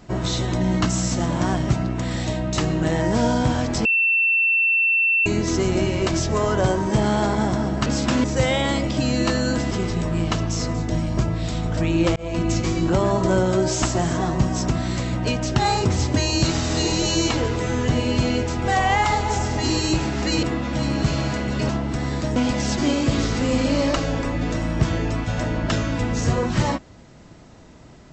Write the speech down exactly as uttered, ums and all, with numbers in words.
What I love, thank you for giving it to me, creating all those sounds. It makes me feel, it makes me feel, it makes me feel so happy.